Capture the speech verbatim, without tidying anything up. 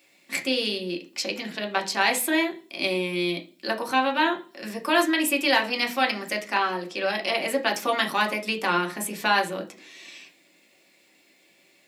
הלכתי, כשהייתי נחשבת בת תשע עשרה, לכוכב הבא, וכל הזמן ניסיתי להבין איפה אני מוצאת קהל, כאילו איזה פלטפורמה יכולה לתת לי את החשיפה הזאת.